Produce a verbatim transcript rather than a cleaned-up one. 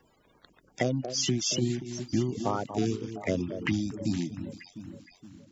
N C C U R A N P E